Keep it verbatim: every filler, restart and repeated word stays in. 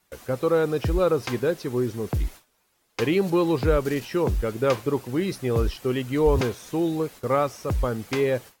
которая начала разъедать его изнутри. Рим был уже обречен, когда вдруг выяснилось, что легионы Суллы, Краса, Помпея